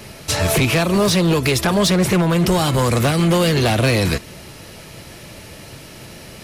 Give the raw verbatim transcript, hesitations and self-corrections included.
Fijarnos en lo que estamos en este momento abordando en la red.